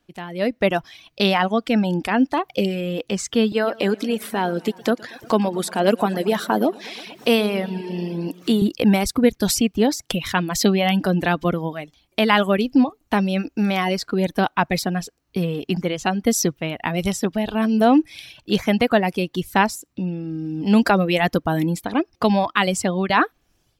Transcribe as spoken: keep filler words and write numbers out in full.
de hoy, pero eh, algo que me encanta eh, es que yo he utilizado TikTok como buscador cuando he viajado eh, y me ha descubierto sitios que jamás hubiera encontrado por Google. El algoritmo también me ha descubierto a personas eh, interesantes, super, a veces súper random, y gente con la que quizás mmm, nunca me hubiera topado en Instagram, como Ale Segura,